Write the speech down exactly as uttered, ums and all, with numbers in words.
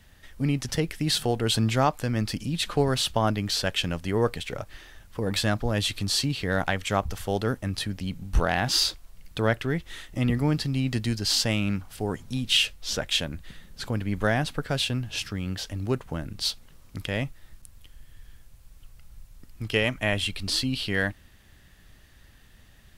We need to take these folders and drop them into each corresponding section of the orchestra. For example, as you can see here, I've dropped the folder into the brass directory, and you're going to need to do the same for each section. It's going to be brass, percussion, strings, and woodwinds. Okay? Okay, as you can see here,